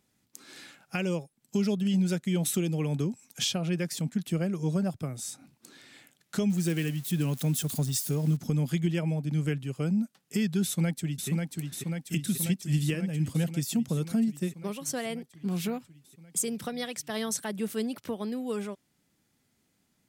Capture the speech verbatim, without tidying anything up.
Alors, aujourd'hui, nous accueillons Solène Rolando, chargée d'action culturelle au Runner Pince. Comme vous avez l'habitude de l'entendre sur Transistor, nous prenons régulièrement des nouvelles du run et de son actualité. Son actualité, son actualité et tout de suite, Viviane a une première question pour notre invitée. Bonjour Solène. Bonjour. C'est une première expérience radiophonique pour nous aujourd'hui.